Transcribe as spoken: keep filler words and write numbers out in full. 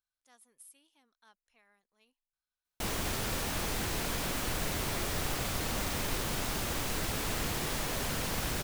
Doesn't see him, apparently.